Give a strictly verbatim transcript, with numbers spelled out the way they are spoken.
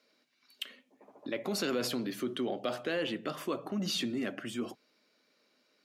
La conservation des photos en partage est parfois conditionnée à plusieurs